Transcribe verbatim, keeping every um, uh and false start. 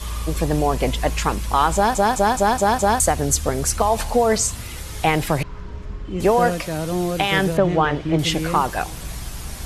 for the mortgage at Trump Plaza, Seven Springs Golf Course, and for York, and the one in Chicago.